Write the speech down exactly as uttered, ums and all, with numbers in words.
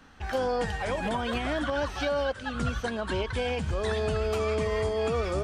म यहाँ बस्यो तिमीसँग भेटेको